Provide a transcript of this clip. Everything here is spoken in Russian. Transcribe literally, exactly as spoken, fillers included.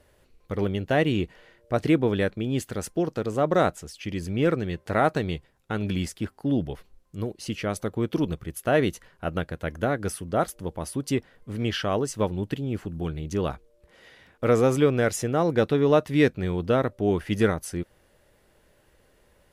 Парламентарии потребовали от министра спорта разобраться с чрезмерными тратами английских клубов. Ну, сейчас такое трудно представить, однако тогда государство, по сути, вмешалось во внутренние футбольные дела. Разозленный Арсенал готовил ответный удар по федерации.